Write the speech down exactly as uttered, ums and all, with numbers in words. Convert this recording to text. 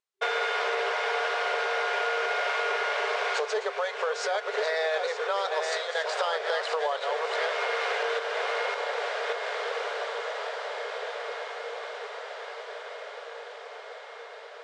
So take a break for a sec, and if not, I'll see you next time. Thanks for watching.